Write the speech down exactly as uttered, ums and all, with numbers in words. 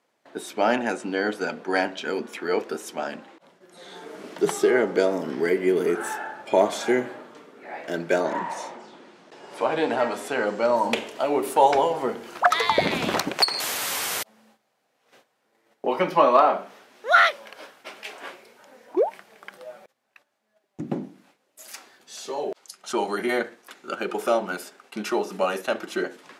The spine has nerves that branch out throughout the spine. The cerebellum regulates posture and balance. If I didn't have a cerebellum, I would fall over. Welcome to my lab. What? So, so over here, the hypothalamus controls the body's temperature.